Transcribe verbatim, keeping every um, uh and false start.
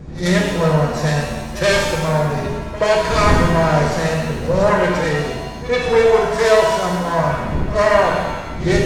influence and testimony by compromise and conformity. If we would tell someone, oh, get